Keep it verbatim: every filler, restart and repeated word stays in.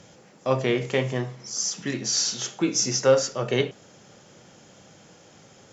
okay can can split Squid Sisters okay